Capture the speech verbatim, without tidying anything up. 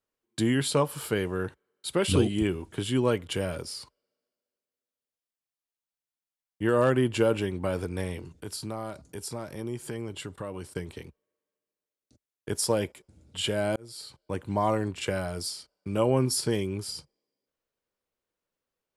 do yourself a favor, especially nope. you, because you like jazz. You're already judging by the name. It's not it's not anything that you're probably thinking. It's like jazz, like modern jazz. No one sings.